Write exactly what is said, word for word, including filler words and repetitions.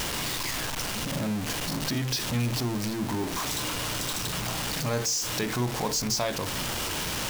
and put it into view group. Let's take a look what's inside of